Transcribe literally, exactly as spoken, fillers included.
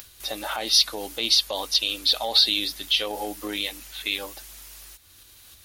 High School baseball teams also use the Joe O'Brien Field.